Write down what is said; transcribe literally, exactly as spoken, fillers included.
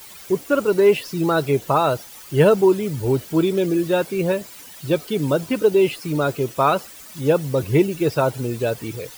उत्तर प्रदेश सीमा के पास यह बोली भोजपुरी में मिल जाती है, जबकि मध्य प्रदेश सीमा के पास यह बघेली के साथ मिल जाती है।